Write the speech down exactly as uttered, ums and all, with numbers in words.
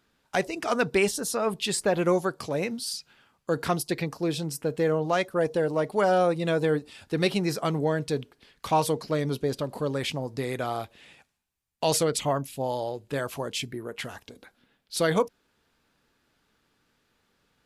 I think on the basis of just that it overclaims or comes to conclusions that they don't like, right? They're like, well, you know, they're they're making these unwarranted causal claims based on correlational data. Also, it's harmful, therefore it should be retracted. So I hope